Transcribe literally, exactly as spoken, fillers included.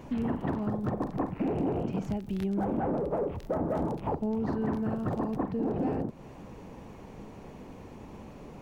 Tire-toi, déshabillons, rose ma robe de vacances.